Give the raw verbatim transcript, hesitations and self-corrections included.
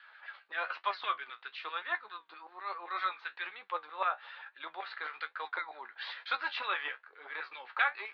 э, способен этот человек. Тут ура- уроженца Перми подвела любовь, скажем так, к алкоголю. Что за человек, Грязнов? Как, и